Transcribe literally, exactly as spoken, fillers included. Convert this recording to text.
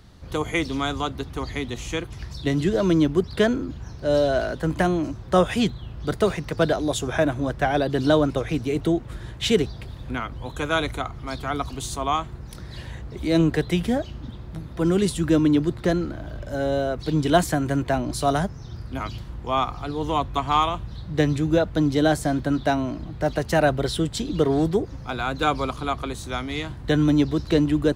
Tauhid ma dhadd at-tauhid asy-syirk, dan juga menyebutkan uh, tentang tauhid, bertauhid kepada Allah Subhanahu wa taala, dan lawan tauhid yaitu syirik. Naam, wa kadzalika ma yata'allaq bis-shalah. Yang ketiga, penulis juga menyebutkan uh, penjelasan tentang salat. Naam, wa al-wudhu' at-taharah, dan juga penjelasan tentang tata cara bersuci, berwudu, al-adab wal akhlaq al-islamiyah, dan menyebutkan juga